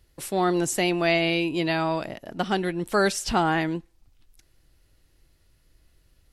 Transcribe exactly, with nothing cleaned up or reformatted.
perform the same way, you know, the hundred and first time.